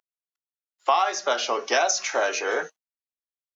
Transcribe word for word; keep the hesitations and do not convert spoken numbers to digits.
Five special guest treasure